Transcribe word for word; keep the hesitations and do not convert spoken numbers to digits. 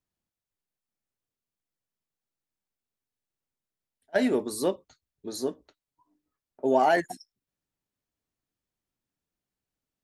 ايوه بالظبط، بالظبط. هو عايز.